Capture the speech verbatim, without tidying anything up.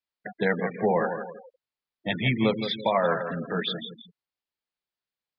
there before, and he looked spar in person.